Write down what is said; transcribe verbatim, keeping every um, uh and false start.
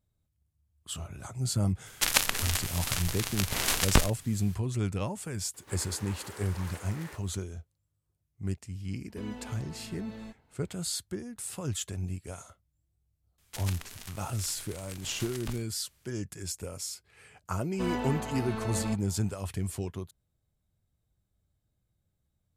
So langsam kann sie auch entdecken, was auf diesem Puzzle drauf ist. Es ist nicht irgendein Puzzle. Mit jedem Teilchen wird das Bild vollständiger. Und was für ein schönes Bild ist das. Anni und ihre Cousine sind auf dem Foto